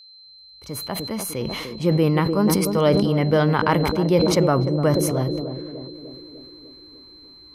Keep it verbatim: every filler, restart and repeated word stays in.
Představte si, že by na konci století nebyl na Arktidě třeba vůbec led.